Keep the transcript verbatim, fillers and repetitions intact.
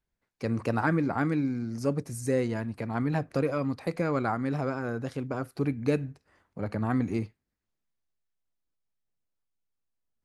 كان كان عامل عامل ظابط ازاي يعني؟ كان عاملها بطريقة مضحكة، ولا عاملها بقى داخل بقى في دور الجد، ولا كان عامل ايه؟